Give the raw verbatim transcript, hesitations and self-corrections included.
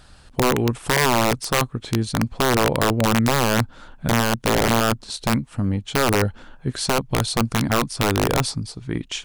For it would follow that Socrates and Plato are one man, and that they are not distinct from each other, except by something outside the essence of each.